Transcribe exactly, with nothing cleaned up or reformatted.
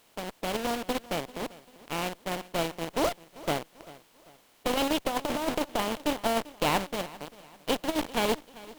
from cell one to cell two and from cell two to cell. So when we talk about the function of gap junction, it will help